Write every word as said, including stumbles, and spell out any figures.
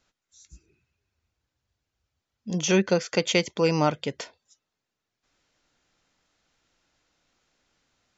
джой как скачать плеймаркет